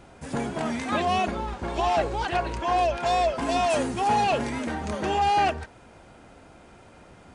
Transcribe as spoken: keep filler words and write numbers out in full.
Go on! Go! Go! Go! Go! Go!